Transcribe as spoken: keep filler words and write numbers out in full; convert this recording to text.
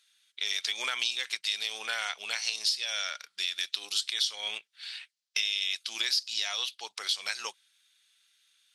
Eh, tengo una amiga que tiene una, una agencia de, de tours que son eh, tours guiados por personas locales